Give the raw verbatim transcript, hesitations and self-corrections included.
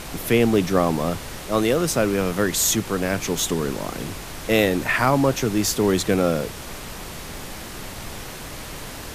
family drama. On the other side, we have a very supernatural storyline. And how much are these stories going to